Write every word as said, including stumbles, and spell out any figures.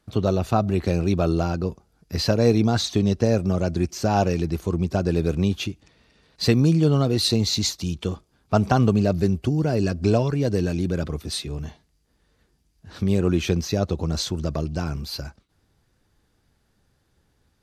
dalla fabbrica in riva al lago e sarei rimasto in eterno a raddrizzare le deformità delle vernici se Miglio non avesse insistito, vantandomi l'avventura e la gloria della libera professione. Mi ero licenziato con assurda baldanza.